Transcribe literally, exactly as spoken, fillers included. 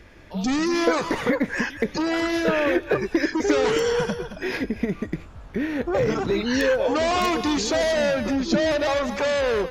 Oh. Damn! Damn! So... Hey, no, Deshaun! Deshaun, that was good!